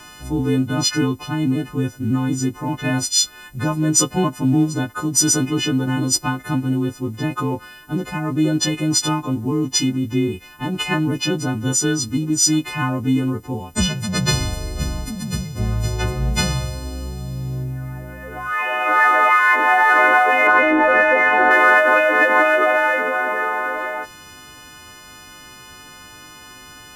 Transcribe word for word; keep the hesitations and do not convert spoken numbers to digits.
for the industrial climate with noisy protests, government support for moves that Qudsi Saint Lucian Bananas part company with Wodeco, and the Caribbean taking stock on World T B D. I'm Ken Richards, and this is B B C Caribbean Report.